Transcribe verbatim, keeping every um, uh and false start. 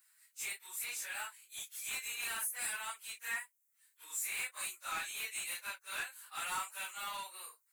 जे तुसें छड़ा इक्की दिन आस्तै आराम कीता है, तुसें पैंताली दिन तक आराम करना होगा।